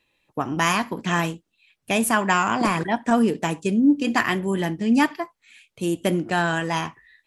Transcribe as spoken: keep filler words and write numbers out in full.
quảng bá của thầy. Cái sau đó là lớp thấu hiểu tài chính kiến tạo an vui lần thứ nhất á, thì tình cờ là